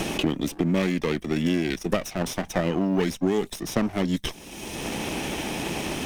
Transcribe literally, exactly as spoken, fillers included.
that's been made over the years, so that's how satire always works, that somehow you